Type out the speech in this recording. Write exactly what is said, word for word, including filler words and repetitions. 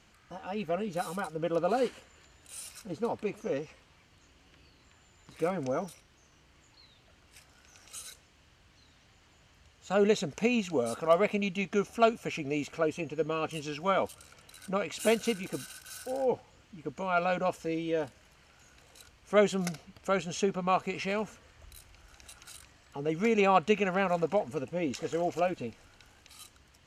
That Avon, he's out, I'm out in the middle of the lake. He's not a big fish. He's going well. So listen, peas work, and I reckon you do good float fishing these close into the margins as well. Not expensive. You could, oh, you could buy a load off the uh, frozen frozen supermarket shelf, and they really are digging around on the bottom for the peas because they're all floating.